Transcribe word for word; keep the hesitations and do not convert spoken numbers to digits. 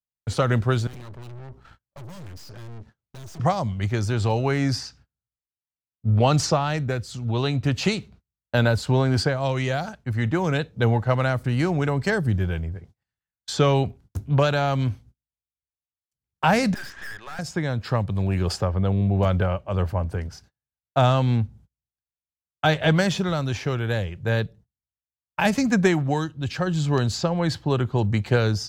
start imprisoning our political opponents. And that's the problem, because there's always one side that's willing to cheat and that's willing to say, oh yeah, if you're doing it, then we're coming after you and we don't care if you did anything. So, but um, I had last thing on Trump and the legal stuff, and then we'll move on to other fun things. Um, I, I mentioned it on the show today that I think that they were the charges were in some ways political because